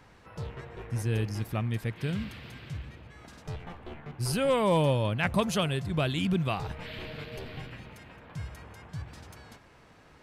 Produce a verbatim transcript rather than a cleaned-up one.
Diese, diese Flammeneffekte. So, na komm schon, das überleben wir.